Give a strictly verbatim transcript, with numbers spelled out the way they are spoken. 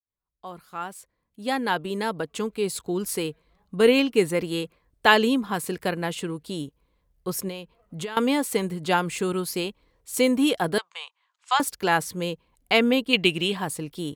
اور خاص یا نابینا بچوں کے اسکول سے بریل کے ذریعے تعلیم حاصل کرنا شروع کی اس نے جامعہ سندھ جامشورو سے سندھی ادب میں فرسٹ کلاس میں ایم اے کی ڈگری حاصل کی۔